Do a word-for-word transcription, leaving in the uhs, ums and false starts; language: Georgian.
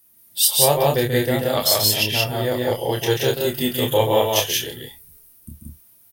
სხვა ტბებიდან აღსანიშნავია ოხვოჯა და დიდი ტბა ვავჩეშილი.